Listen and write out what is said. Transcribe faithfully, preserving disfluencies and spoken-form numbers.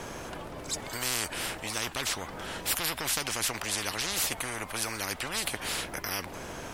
Mais ils n'avaient pas le choix. Ce que je constate de façon plus élargie, c'est que le président de la République a